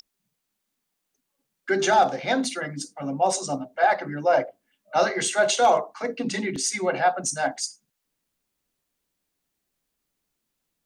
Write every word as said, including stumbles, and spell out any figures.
Good job. The hamstrings are the muscles on the back of your leg. Now that you're stretched out, click continue to see what happens next.